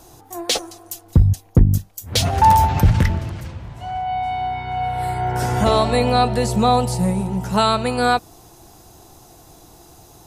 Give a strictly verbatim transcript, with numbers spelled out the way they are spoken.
Climbing up this mountain, climbing up